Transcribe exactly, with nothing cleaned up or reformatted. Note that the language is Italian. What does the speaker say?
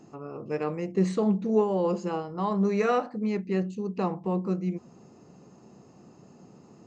uh, veramente sontuosa, no? New York mi è piaciuta un poco di